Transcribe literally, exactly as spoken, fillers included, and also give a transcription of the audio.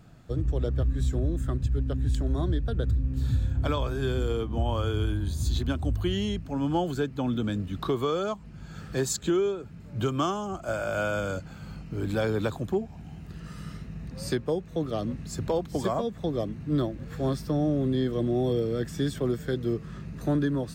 Pour de la percussion, on fait un petit peu de percussion main, mais pas de batterie. Alors, euh, bon, euh, si j'ai bien compris, pour le moment, vous êtes dans le domaine du cover. Est-ce que demain, euh, de, la, de la compo ? C'est pas au programme. C'est pas au programme ? C'est pas au programme, non. Pour l'instant, on est vraiment euh, axé sur le fait de prendre des morceaux